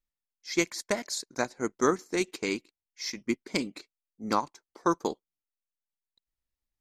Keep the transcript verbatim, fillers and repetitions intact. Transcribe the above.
She expects that her birthday cake should be pink, not purple.